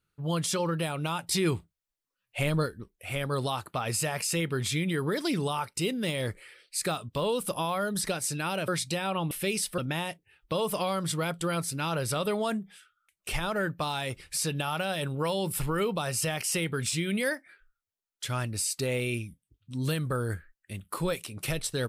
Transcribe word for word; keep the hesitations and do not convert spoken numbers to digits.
One shoulder down, not two. Hammer, hammer lock by Zack Sabre Junior Really locked in there. He's got both arms, got Sanada first down on the face for the mat. Both arms wrapped around Sanada's other one. Countered by Sanada and rolled through by Zack Sabre Junior Trying to stay limber and quick and catch their